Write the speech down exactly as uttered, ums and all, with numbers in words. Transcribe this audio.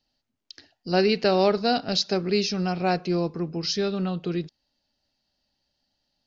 La dita orde establix una ràtio o proporció d'una autorització.